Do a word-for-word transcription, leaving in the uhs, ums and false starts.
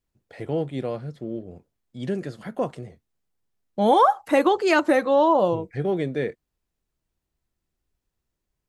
백억이라 해도 일은 계속 할 것 같긴 해. 어? 백억이야, 백억. 백억인데